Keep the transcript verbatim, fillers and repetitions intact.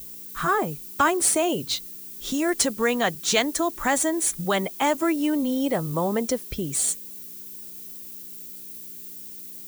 Hi, I'm Sage, here to bring a gentle presence whenever you need a moment of peace.